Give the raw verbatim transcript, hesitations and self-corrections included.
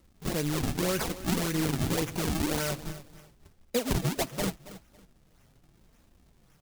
and more security and safety. Uh, it was different.